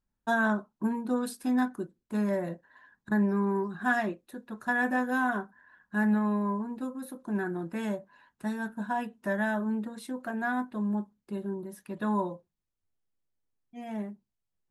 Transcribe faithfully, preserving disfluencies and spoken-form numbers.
あ、運動してなくって、あの、はい、ちょっと体が、あの、運動不足なので、大学入ったら運動しようかなと思ってるんですけど、ええ、